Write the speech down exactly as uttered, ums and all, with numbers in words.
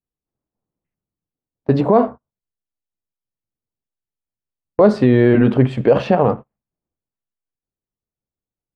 T'as dit quoi? Ouais, c'est le truc super cher là.